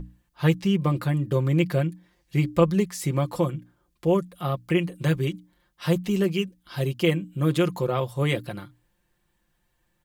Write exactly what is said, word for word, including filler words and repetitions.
ᱦᱟᱭᱛᱤ ᱵᱟᱝᱠᱷᱟᱱ Dominican republic ᱥᱤᱢᱟᱹ ᱠᱷᱚᱱ ᱯᱳᱨᱴᱼᱚᱼᱯᱨᱤᱱᱥ ᱫᱷᱟᱹᱵᱤᱡ ᱦᱟᱭᱛᱤ ᱞᱟᱹᱜᱤᱫ ᱦᱟᱨᱤᱠᱮᱱ ᱱᱚᱡᱚᱨ ᱠᱚᱨᱟᱣ ᱦᱳᱭ ᱟᱠᱟᱱᱟ ᱾